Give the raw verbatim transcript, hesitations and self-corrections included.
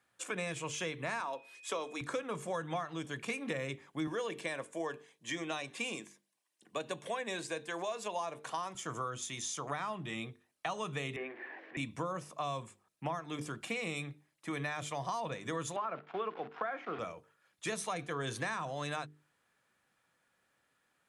financial shape now. So if we couldn't afford Martin Luther King Day, we really can't afford June nineteenth. But the point is that there was a lot of controversy surrounding elevating the birth of Martin Luther King to a national holiday. There was a lot of political pressure, though, just like there is now, only not